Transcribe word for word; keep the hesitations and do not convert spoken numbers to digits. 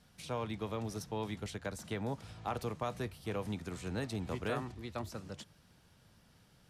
Przeoligowemu zespołowi koszykarskiemu. Artur Patyk, kierownik drużyny. Dzień dobry. Witam, witam serdecznie.